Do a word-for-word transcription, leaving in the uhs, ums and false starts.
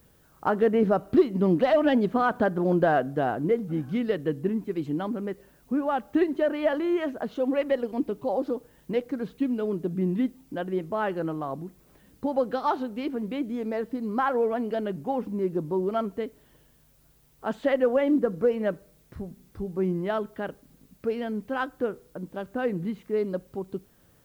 Aga rehefa pridonglay ona ny fahatadonda da nel di gila da drinka visi namn met hur var trinka realies som rebel gonta koso ne kostym na unta binlit na de baigana labu på bagage de van bedi melfin maro ran gana gos ne geborante a said away the brain a pu pu binyal kar pe een tractor een tractor in bliskrein na porto